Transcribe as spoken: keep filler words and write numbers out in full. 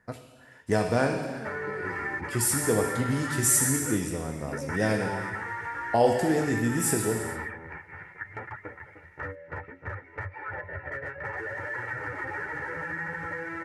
Ya ben kesinlikle bak Gibi'yi kesinlikle izlemen lazım. Yani altı ve yedi sezon